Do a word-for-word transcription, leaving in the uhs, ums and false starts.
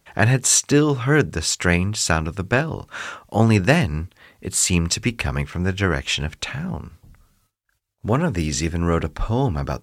and had still heard the strange sound of the bell, only then it seemed to be coming from the direction of town. One of these even wrote a poem about